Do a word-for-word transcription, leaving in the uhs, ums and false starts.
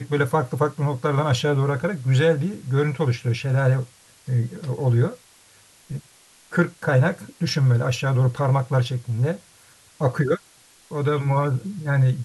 böyle farklı farklı noktalardan aşağı doğru akarak güzel bir görüntü oluşturuyor. Şelale e, oluyor. kırk kaynak düşün böyle aşağı doğru parmaklar şeklinde akıyor. O da muaz yani